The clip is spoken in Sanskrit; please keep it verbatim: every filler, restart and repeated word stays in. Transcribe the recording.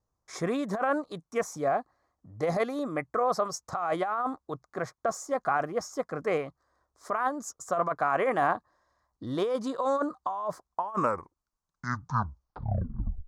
श्रीधरन् इत्यस्य देहलीमेट्रोसंस्थायाम् उत्कृष्टस्य कार्यस्य कृते फ्रान्स् सर्वकारेण लेजिओन् आफ् ऑनर् इति